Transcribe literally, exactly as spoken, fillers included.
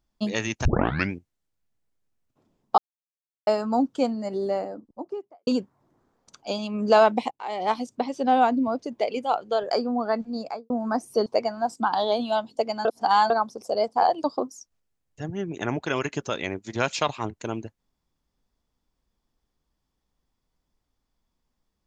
هي دي آآ ممكن ال ممكن التقليد، يعني لمّا باح أحس باحس إن أنا لو عندي موهبة التقليد هاقدر أي مغني، أي ممثل محتاجة إن أنا أسمع أغاني وأنا محتاجة إن أنا أتفرج على مسلسلات هاقلد وخلاص. تمام. انا ممكن اوريك ط- يعني فيديوهات شرح عن الكلام ده.